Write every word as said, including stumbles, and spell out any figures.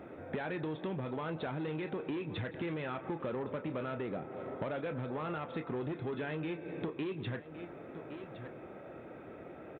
प्यारे दोस्तों, भगवान चाह लेंगे तो एक झटके में आपको करोड़पति बना देगा, और अगर भगवान आपसे क्रोधित हो जाएंगे तो एक झटके तो एक झटके